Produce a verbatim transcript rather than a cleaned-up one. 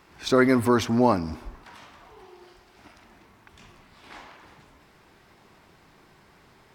starting in verse one.